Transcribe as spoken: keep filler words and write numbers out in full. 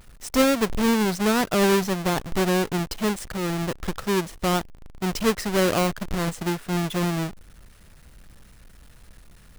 Still, the pain was not always of that bitter, intense kind that precludes thought and takes away all capacity for enjoyment.